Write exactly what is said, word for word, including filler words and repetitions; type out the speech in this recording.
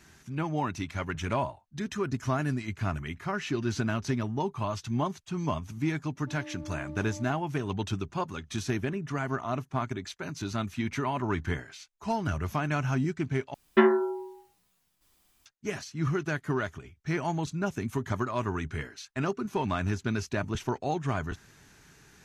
No warranty coverage at all. Due to a decline in the economy, CarShield is announcing a low-cost month-to-month vehicle protection plan that is now available to the public to save any driver out-of-pocket expenses on future auto repairs. Call now to find out how you can pay all Yes, you heard that correctly. Pay almost nothing for covered auto repairs. An open phone line has been established for all drivers.